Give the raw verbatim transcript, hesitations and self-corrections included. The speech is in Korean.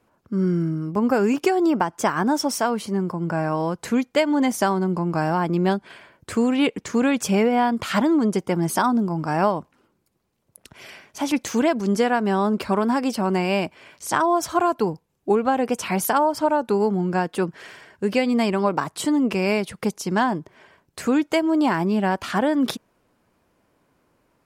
음, 뭔가 의견이 맞지 않아서 싸우시는 건가요? 둘 때문에 싸우는 건가요? 아니면 둘이, 둘을 제외한 다른 문제 때문에 싸우는 건가요? 사실 둘의 문제라면 결혼하기 전에 싸워서라도, 올바르게 잘 싸워서라도 뭔가 좀 의견이나 이런 걸 맞추는 게 좋겠지만, 둘 때문이 아니라 다른 기...